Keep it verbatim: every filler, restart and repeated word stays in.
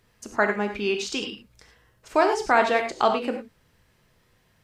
as a part of my PhD. For this project, I'll be